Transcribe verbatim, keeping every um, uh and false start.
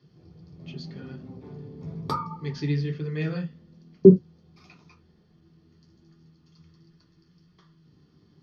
Just kind of makes it easier for the melee.